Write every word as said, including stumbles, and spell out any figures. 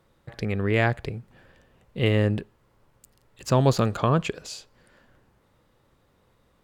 acting and reacting. And it's almost unconscious.